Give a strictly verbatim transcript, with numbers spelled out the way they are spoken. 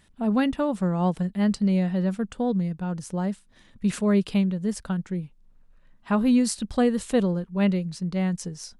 I went over all that Antonia had ever told me about his life before he came to this country. How he used to play the fiddle at weddings and dances,